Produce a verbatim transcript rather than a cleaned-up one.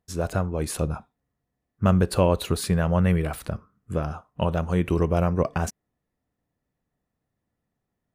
عزتم وایسادم. من به تئاتر و سینما نمی رفتم و آدم‌های دور و برم رو از